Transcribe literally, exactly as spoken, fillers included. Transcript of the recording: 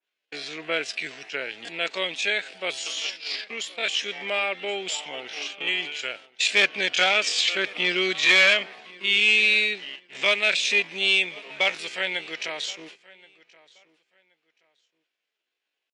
z lubelskich uczelni. Na koncie chyba szósta, siódma albo ósma, już nie liczę. Świetny czas, świetni ludzie i dwanaście dni bardzo fajnego czasu.